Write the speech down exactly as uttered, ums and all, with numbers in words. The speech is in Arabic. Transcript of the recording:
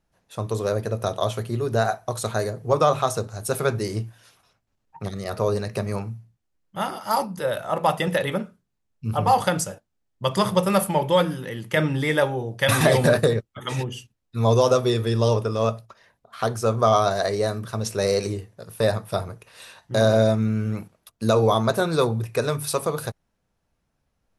شنطة صغيرة كده بتاعت عشرة كيلو، ده أقصى حاجة. وبرضه على حسب هتسافر قد إيه، يعني هتقعد هناك كام يوم. آه، اقعد اربع ايام تقريبا، اربعه مهم. وخمسه. بتلخبط انا في موضوع ال- الكام ليله وكام يوم ده، أيوه. ما بفهموش. الموضوع ده بي- بيلخبط، اللي هو حجز أربع أيام بخمس ليالي، فاهم فاهمك. مم. أم، لو عامة لو بتتكلم في سفر